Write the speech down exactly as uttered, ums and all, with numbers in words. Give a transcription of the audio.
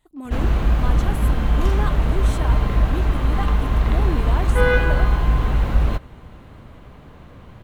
म्हणून माझ्या संपूर्ण आयुष्यात मी तुम्हाला इतकं निराश झालेलं